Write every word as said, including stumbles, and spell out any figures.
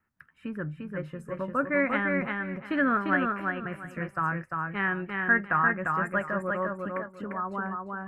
She's a she's a vicious little booger, and, and she doesn't she like, doesn't like my sister's dog, dog, and, and her dog her is dog just like a little, like a little chihuahua. chihuahua.